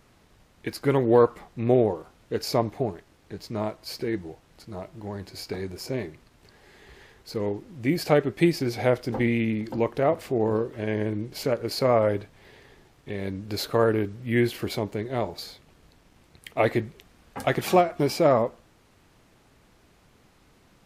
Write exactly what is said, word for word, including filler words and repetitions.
it's going to warp more at some point. It's not stable. It's not going to stay the same. So these type of pieces have to be looked out for and set aside and discarded, used for something else. I could I could flatten this out